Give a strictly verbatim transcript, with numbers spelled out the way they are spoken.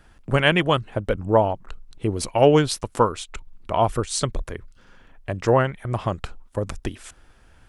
When anyone had been wronged, he was always the first to offer sympathy and join in the hunt for the thief.